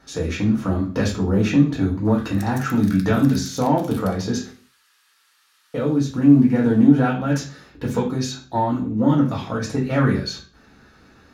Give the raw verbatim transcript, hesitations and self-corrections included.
from desperation to what can actually be done to solve the crisis, A O is bringing together news outlets to focus on one of the hardest hit areas,